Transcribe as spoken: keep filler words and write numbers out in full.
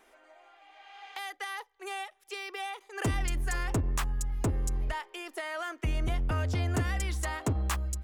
Это мне в тебе нравится. Да и в целом ты мне очень нравишься.